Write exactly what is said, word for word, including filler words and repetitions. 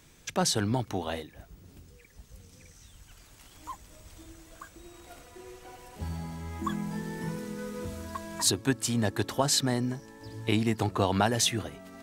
Pas seulement pour elle. Ce petit n'a que trois semaines et il est encore mal assuré.